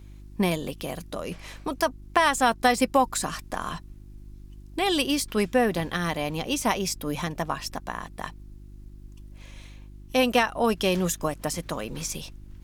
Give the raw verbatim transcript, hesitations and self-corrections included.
Nelli kertoi, mutta pää saattaisi poksahtaa. Nelli istui pöydän ääreen ja isä istui häntä vastapäätä. Enkä oikein usko, että se toimisi.